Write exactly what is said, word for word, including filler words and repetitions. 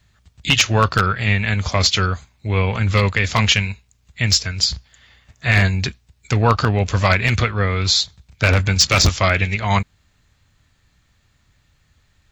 each worker in nCluster will invoke a function instance, and the worker will provide input rows that have been specified in the on